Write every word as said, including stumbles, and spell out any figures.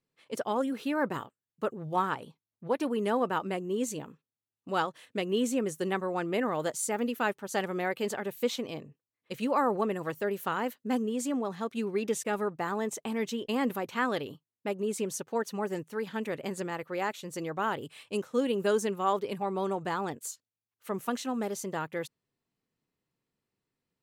It's all you hear about. But why? What do we know about magnesium? Well, magnesium is the number one mineral that seventy-five percent of Americans are deficient in. If you are a woman over thirty-five, magnesium will help you rediscover balance, energy, and vitality. Magnesium supports more than three hundred enzymatic reactions in your body, including those involved in hormonal balance. From functional medicine doctors